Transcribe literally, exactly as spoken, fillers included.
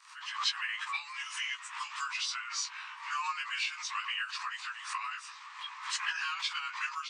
To make all new vehicle purchases non-emissions by the year twenty thirty-five. And add to that, members